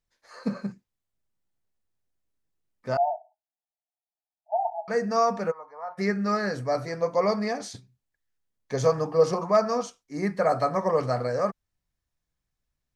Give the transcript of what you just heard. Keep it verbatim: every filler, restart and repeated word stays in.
Claro, no, pero lo que va haciendo es, va haciendo colonias, que son núcleos urbanos, y tratando con los de alrededor.